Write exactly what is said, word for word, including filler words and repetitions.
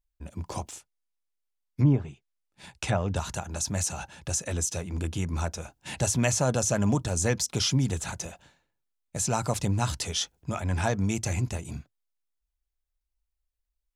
im Kopf. Miri. Cal dachte an das Messer, das Alistair ihm gegeben hatte. Das Messer, das seine Mutter selbst geschmiedet hatte. Es lag auf dem Nachttisch, nur einen halben Meter hinter ihm.